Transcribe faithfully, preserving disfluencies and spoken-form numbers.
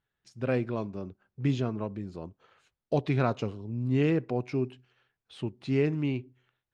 Drake London, Bijan Robinson. O tých hráčoch nie je počuť, sú tieňmi